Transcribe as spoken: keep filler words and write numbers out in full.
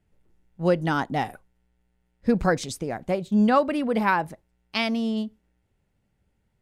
would not know who purchased the art. They, nobody would have any